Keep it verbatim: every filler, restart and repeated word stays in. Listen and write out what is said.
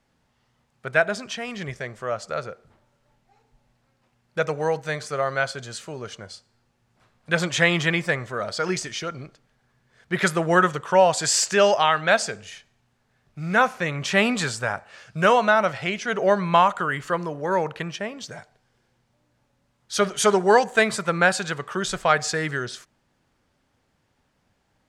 But that doesn't change anything for us, does it? That the world thinks that our message is foolishness. It doesn't change anything for us. At least it shouldn't. Because the word of the cross is still our message. Nothing changes that. No amount of hatred or mockery from the world can change that. So, so the world thinks that the message of a crucified Savior is